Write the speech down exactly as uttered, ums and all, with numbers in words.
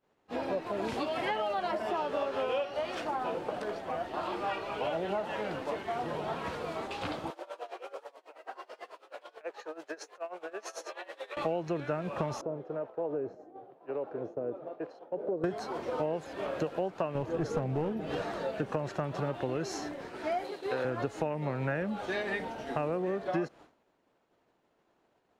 İndiler onlar aşağı doğru. Actually, this town is older than Constantinopolis, European side. It's opposite of the old town of Istanbul, the Constantinopolis, uh, the former name. However, this